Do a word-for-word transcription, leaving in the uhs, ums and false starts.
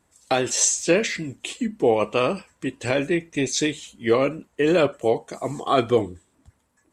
Als Session-Keyboarder beteiligte sich Jörn Ellerbrock am Album.